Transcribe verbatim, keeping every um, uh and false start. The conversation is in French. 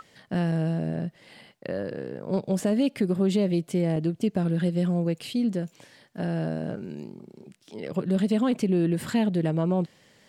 Euh, euh, on, on savait que Grosget avait été adopté par le révérend Wakefield. Euh, le révérend était le, le frère de la maman